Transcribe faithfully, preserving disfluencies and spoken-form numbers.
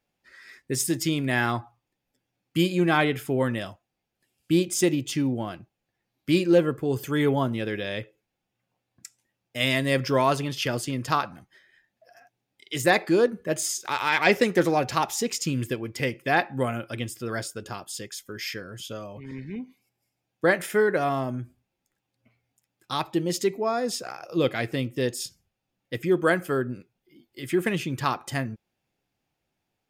This is the team now. Beat United four nil. Beat City two one. Beat Liverpool three one the other day. And they have draws against Chelsea and Tottenham. Is that good? That's I, I think there's a lot of top six teams that would take that run against the rest of the top six for sure. So mm-hmm. Brentford, um, optimistic wise, uh, look, I think that if you're Brentford, if you're finishing top ten,